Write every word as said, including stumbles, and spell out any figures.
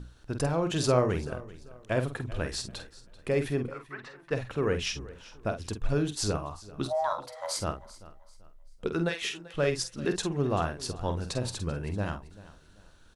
The Dowager Tsarina, ever complacent, gave him a written declaration that the deposed Tsar was not her son. But the nation placed little reliance upon her testimony now.